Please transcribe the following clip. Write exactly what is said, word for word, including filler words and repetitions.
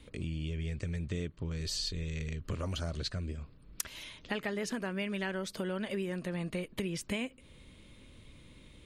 y evidentemente pues, eh, pues vamos a darles cambio. La alcaldesa también, Milagros Tolón, evidentemente triste.